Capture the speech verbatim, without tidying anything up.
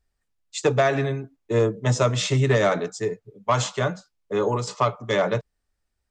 İşte Berlin'in e, mesela bir şehir eyaleti, başkent, e, orası farklı bir eyalet.